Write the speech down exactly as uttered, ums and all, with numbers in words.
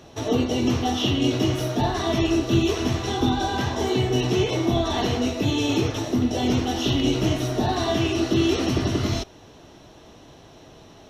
Ой, да не наши ты старенький, маленький, маленький, да не наши ты старенький.